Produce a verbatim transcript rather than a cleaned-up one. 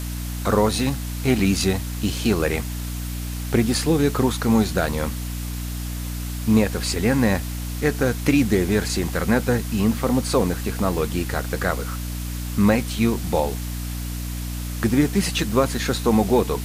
Рози, Элизе и Хиллари. Предисловие к русскому изданию. Метавселенная — это три дэ версия интернета и информационных технологий как таковых. Мэтью Болл. К две тысячи двадцать шестому году